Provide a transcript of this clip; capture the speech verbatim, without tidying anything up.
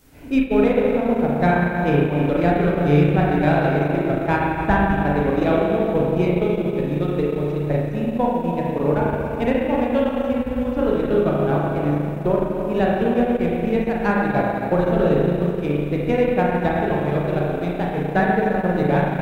Y por eso estamos acá eh, monitoreando lo que es la llegada de este huracán Sandy, categoría uno, con vientos sostenidos de ochenta y cinco millas por hora. En este momento no se sienten mucho los vientos vacunados en el sector y las lluvias que empiezan a llegar. Por eso le decimos que se quede en casa, ya que lo peor de la tormenta está empezando a llegar